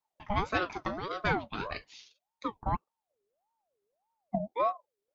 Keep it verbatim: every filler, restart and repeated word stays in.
くださいかと無理だみたいな。結構。